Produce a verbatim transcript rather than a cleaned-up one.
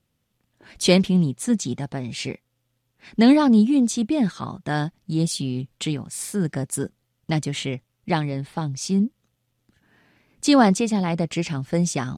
全凭你自己的本事。能让你运气变好的，也许只有四个字，那就是让人放心。今晚接下来的职场分享，